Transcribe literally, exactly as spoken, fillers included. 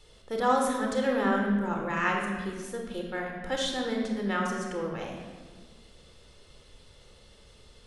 The dolls hunted around and brought rags and pieces of paper and pushed them into the mouse's doorway.